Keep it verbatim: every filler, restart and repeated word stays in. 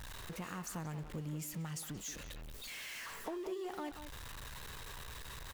افسران پلیس مسئول شد. عمده آن